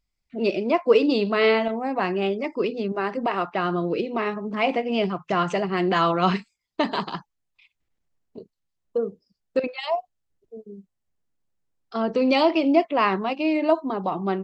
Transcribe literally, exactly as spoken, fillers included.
Nghe nhắc quỷ nhì ma luôn á bà, nghe nhắc quỷ nhì ma thứ ba học trò mà quỷ ma không thấy, tất nhiên học trò sẽ là hàng đầu rồi. tôi, tôi nhớ. Ờ, tôi nhớ cái nhất là mấy cái lúc mà bọn mình